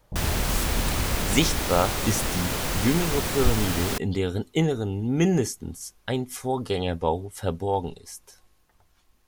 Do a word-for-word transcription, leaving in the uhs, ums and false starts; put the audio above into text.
Sichtbar ist die jüngere Pyramide, in deren Inneren mindestens ein Vorgängerbau verborgen ist.